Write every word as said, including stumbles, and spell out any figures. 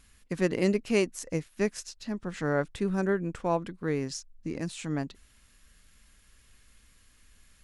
If it indicates a fixed temperature of two hundred twelve degrees, the instrument